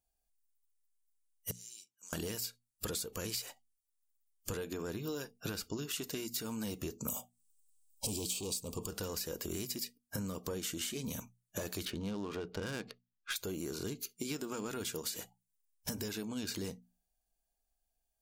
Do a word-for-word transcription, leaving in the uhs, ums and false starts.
«Эй, малец, просыпайся!» проговорило расплывчатое темное пятно. Я честно попытался ответить, но по ощущениям окоченел уже так, что язык едва ворочался. Даже мысли